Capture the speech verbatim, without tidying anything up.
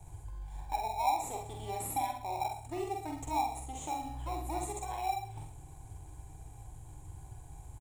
I will also give you a sample of three different tones to show you how versatile